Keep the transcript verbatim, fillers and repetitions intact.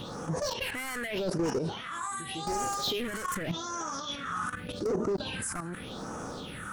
And there goes Ruby. She heard it too. Some